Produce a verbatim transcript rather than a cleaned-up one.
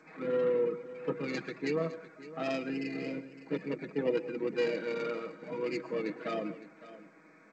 to sam ne očekiva, ali to sam očekivao da će da bude ovoliko ovih